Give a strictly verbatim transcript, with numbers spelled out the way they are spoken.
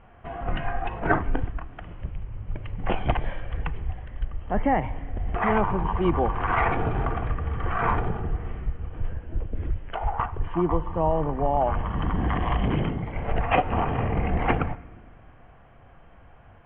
Okay, now for the feeble. Feeble stall of the wall.